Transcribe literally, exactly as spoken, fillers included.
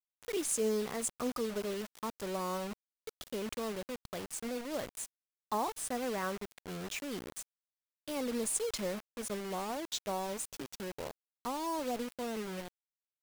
Pretty soon, as Uncle Wiggily hopped along, he came to a little place in the woods, all set around between trees. And in the center was a large doll's tea table, all ready for a meal.